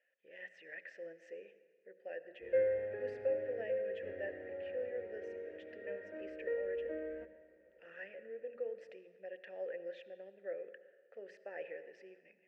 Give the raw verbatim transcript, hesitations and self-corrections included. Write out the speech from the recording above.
Yes, Your Excellency, replied the Jew, who spoke the language with that peculiar lisp which denotes Eastern origin. I and Reuben Goldstein met a tall Englishman on the road, close by here this evening.